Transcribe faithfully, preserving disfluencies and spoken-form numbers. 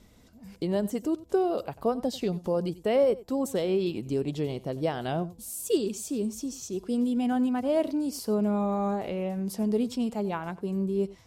Innanzitutto raccontaci un po' di te. Tu sei di origine italiana? Sì, sì, sì, sì, quindi i miei nonni materni sono, eh, sono di origine italiana, quindi